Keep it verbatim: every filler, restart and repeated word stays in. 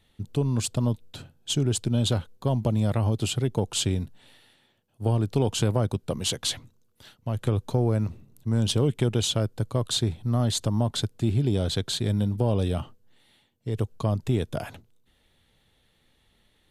tunnustanut syyllistyneensä kampanjarahoitusrikoksiin vaalitulokseen vaikuttamiseksi. Michael Cohen myönsi oikeudessa, että kaksi naista maksettiin hiljaiseksi ennen vaaleja ehdokkaan tietäen.